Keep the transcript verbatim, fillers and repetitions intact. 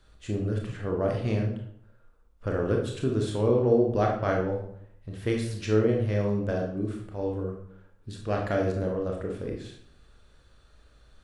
She lifted her right hand, put her lips to the soiled old black Bible, and faced the jury and Hale and Bad Rufe Pulver, whose black eyes never left her face.